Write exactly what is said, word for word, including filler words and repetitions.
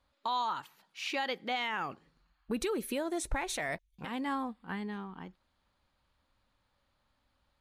Off. Shut it down. We do. We feel this pressure. I know. I know. I